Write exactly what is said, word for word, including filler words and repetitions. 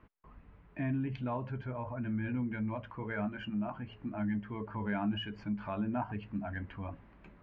Ähnlich lautete auch eine Meldung der nordkoreanischen Nachrichtenagentur Koreanische Zentrale Nachrichtenagentur.